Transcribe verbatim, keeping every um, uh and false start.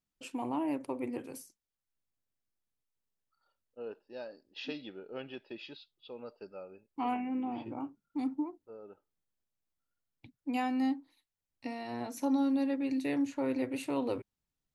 çalışmalar yapabiliriz. Evet, yani şey gibi, önce teşhis sonra tedavi Aynen gibi bir öyle. şey. Hı hı. Doğru. Yani e, sana önerebileceğim şöyle bir şey olabilir.